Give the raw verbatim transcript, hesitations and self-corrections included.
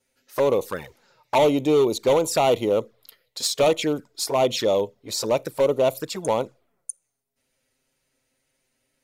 photo frame. All you do is go inside here to start your slideshow. You select the photograph that you want.